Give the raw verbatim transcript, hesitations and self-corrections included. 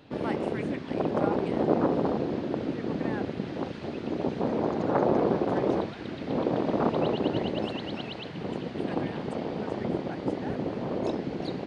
like frequently target people can have.